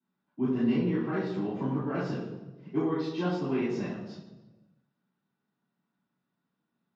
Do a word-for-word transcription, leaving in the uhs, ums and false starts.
with the Name Your Price tool from Progressive. It works just the way it sounds.